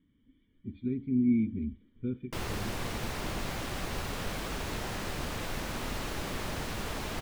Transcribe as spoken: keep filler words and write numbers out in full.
It's late in the evening. Perfect.